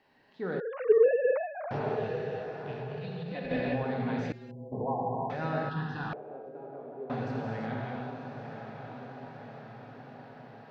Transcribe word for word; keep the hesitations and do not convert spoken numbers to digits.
Here at at the morning, I see. Well, it turns out this morning.